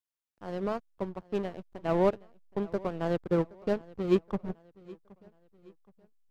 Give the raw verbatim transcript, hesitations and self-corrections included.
Además, compagina esta labor junto con la de producción de discos musicales.